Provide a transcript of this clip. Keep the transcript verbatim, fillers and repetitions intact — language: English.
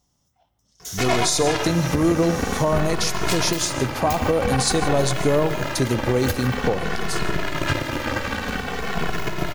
The resulting brutal carnage pushes the proper and civilized girl to the breaking point.